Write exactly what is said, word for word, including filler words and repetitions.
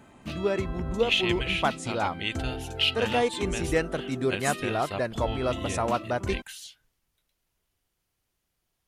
dua ribu dua puluh empat silam terkait insiden tertidurnya pilot dan kopilot pesawat Batik